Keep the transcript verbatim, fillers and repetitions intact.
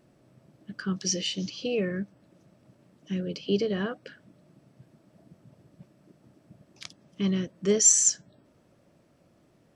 a composition here, I would heat it up, and at this